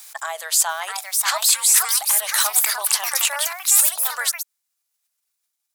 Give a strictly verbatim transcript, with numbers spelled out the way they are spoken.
Either side, Either side helps you sleep at a comfortable temperature. Sleep Number